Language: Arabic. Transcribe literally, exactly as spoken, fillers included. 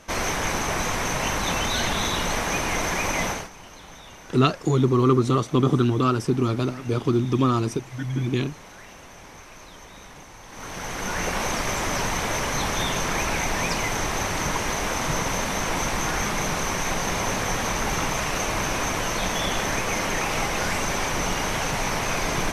لا هو اللي بقوله بالظبط، اصل هو بياخد الموضوع على صدره يا جدع، بياخد الضمان على صدره جدا يعني.